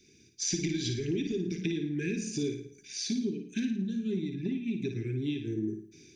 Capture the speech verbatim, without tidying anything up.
Seg lejdam i tenṭeq yemma-s, tsuɣ arma yelli i yeḍran yid-m.